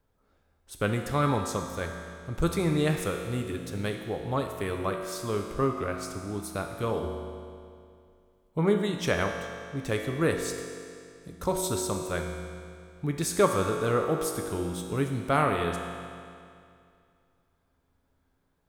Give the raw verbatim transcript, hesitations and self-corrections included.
Spending time on something and putting in the effort needed to make what might feel like slow progress towards that goal. When we reach out, we take a risk. It costs us something. We discover that there are obstacles or even barriers.